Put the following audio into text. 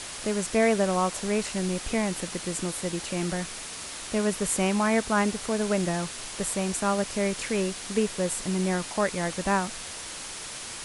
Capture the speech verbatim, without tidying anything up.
There was very little alteration in the appearance of the dismal city chamber. There was the same wire blind before the window, the same solitary tree, leafless, in the narrow courtyard without.